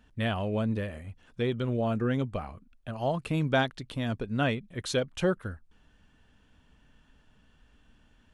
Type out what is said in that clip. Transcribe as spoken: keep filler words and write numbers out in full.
Now, one day, they had been wandering about, and all came back to camp at night except Tyrker.